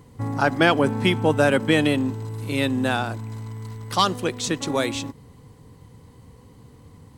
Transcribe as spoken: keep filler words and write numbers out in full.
I've met with people that have been in, in uh, conflict situations.